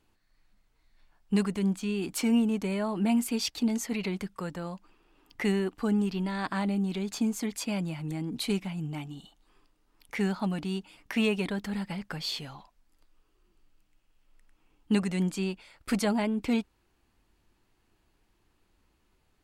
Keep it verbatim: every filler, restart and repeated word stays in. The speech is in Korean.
누구든지 증인이 되어 맹세시키는 소리를 듣고도 그 본 일이나 아는 일을 진술치 아니하면 죄가 있나니 그 허물이 그에게로 돌아갈 것이요. 누구든지 부정한 들